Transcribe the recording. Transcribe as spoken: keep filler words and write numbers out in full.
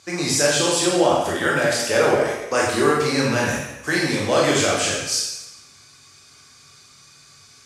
Essentials you'll want for your next getaway, like European linen, premium luggage options,